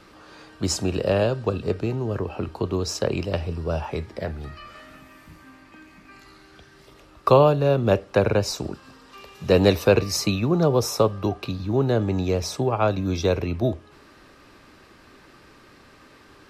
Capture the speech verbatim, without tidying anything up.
بسم الآب والابن وروح القدس إله الواحد آمين. قال متى الرسول: دنا الفريسيون والصدوقيون من يسوع ليجربوه،